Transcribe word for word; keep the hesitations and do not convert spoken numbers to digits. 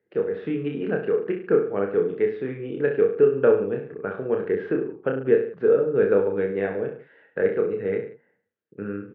Kiểu, cái suy nghĩ là, kiểu, tích cực hoặc là, kiểu, những cái suy nghĩ là, kiểu, tương đồng ấy, là không còn cái sự phân biệt giữa người giàu và người nghèo ấy. Đấy, kiểu như thế. Ừm.